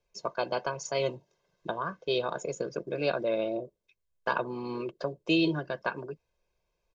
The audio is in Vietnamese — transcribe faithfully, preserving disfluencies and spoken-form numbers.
hoặc là data science. Đó thì họ sẽ sử dụng dữ liệu để tạo thông tin hoặc là tạo một cái